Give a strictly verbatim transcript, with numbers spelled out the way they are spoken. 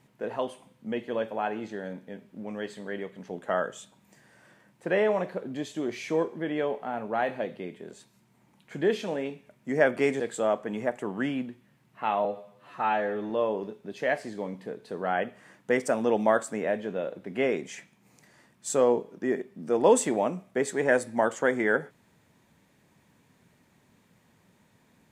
that helps make your life a lot easier in, in, when racing radio-controlled cars. Today I want to just do a short video on ride height gauges. Traditionally, you have gauges up and you have to read how high or low the chassis is going to, to ride based on little marks on the edge of the, the gauge. So the, the Losi one basically has marks right here.